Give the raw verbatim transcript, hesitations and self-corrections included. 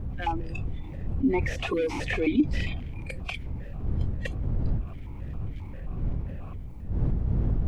um, next to a street.